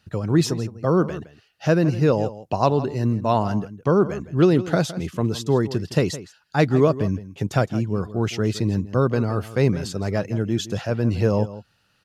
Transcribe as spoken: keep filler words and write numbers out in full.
go. And recently, bourbon, Heaven Hill bottled in bond bourbon really impressed me from the story to the taste. I grew up in Kentucky where horse racing and bourbon are famous, and I got introduced to Heaven Hill